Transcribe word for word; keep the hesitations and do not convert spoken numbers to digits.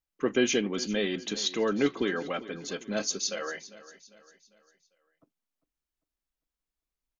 Provision was made to store nuclear weapons if necessary.